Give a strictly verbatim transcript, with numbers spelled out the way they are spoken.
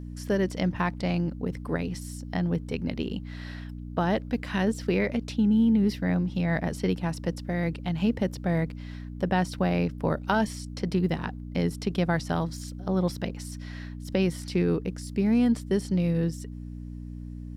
so that it's impacting with grace and with dignity. But because we're a teeny newsroom here at CityCast Pittsburgh and Hey Pittsburgh, the best way for us to do that is to give ourselves a little space, space to experience this news